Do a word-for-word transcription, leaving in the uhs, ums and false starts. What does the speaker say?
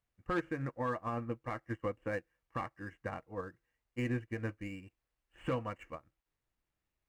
in person or on the Proctor's website, proctors dot org. It is going to be so much fun.